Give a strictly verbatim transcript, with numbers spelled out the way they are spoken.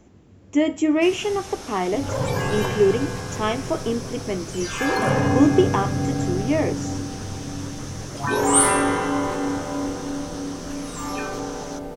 The duration of the pilot, including time for implementation, will be up to two years.